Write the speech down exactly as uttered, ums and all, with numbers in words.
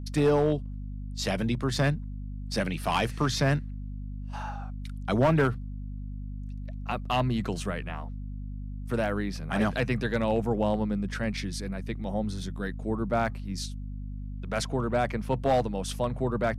still seventy percent, seventy-five percent. I wonder. I'm Eagles right now for that reason. I know. I, I think they're going to overwhelm them in the trenches, and I think Mahomes is a great quarterback. He's the best quarterback in football, the most fun quarterback